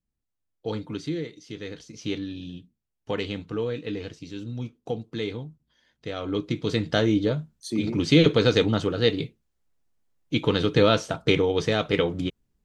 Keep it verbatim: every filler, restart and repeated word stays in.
O inclusive si el ejercicio, si el, por ejemplo, el, el ejercicio es muy complejo, te hablo tipo sentadilla, Sí, inclusive puedes hacer una sola serie y con eso te basta, pero, o sea, pero bien.